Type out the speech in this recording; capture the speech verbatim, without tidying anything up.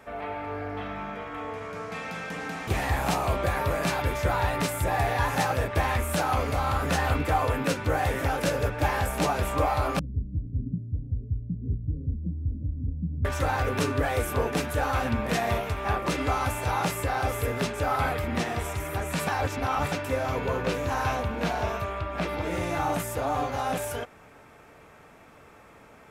Can't hold back what I've been trying to say. I held it back so long that I'm going to break. Held to the past, what's wrong? Try to erase what we've done, babe. Have we lost ourselves to the darkness? That's just how it's not to kill what we had left. Have we all sold ourselves?